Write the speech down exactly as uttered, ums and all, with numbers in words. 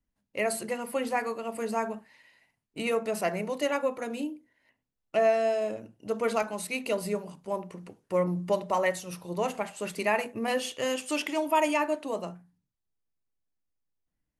Era só garrafões de água, garrafões de água. E eu pensar, nem vou ter água para mim. Ah, depois lá consegui que eles iam repondo, por, por- pondo paletes nos corredores para as pessoas tirarem, mas ah, as pessoas queriam levar a água toda.